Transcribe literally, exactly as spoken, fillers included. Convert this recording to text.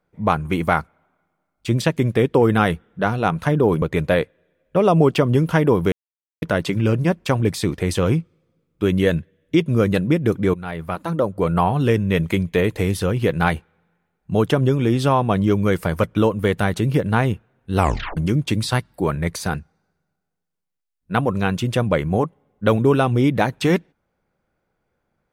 bản vị vàng. Chính sách kinh tế tồi này đã làm thay đổi bờ tiền tệ. Đó là một trong những thay đổi về tài chính lớn nhất trong lịch sử thế giới. Tuy nhiên, ít người nhận biết được điều này và tác động của nó lên nền kinh tế thế giới hiện nay. Một trong những lý do mà nhiều người phải vật lộn về tài chính hiện nay là những chính sách của Nixon. Năm một nghìn chín trăm bảy mươi mốt, đồng đô la Mỹ đã chết.